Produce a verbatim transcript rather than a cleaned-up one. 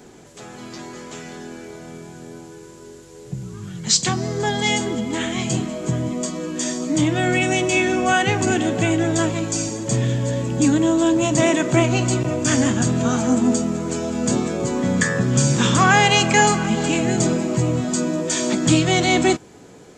I stumble in the night, never really knew what it would have been like. You were no longer there to break my love fall. The heartache over you, I gave it everything.